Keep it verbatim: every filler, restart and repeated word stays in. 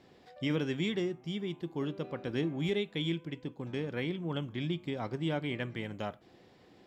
இவரது வீடு தீ வைத்து கொளுத்தப்பட்டது. உயிரை கையில் பிடித்துக்கொண்டு ரயில் மூலம் டில்லிக்கு அகதியாக இடம்பெயர்ந்தார்.